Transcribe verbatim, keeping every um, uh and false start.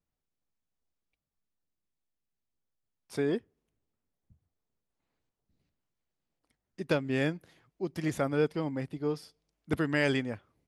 Sí. Y también utilizando electrodomésticos de primera línea.